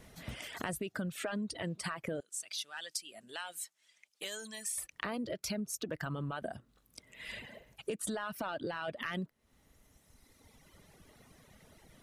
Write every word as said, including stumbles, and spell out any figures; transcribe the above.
As we confront and tackle sexuality and love, illness, and attempts to become a mother. It's laugh out loud and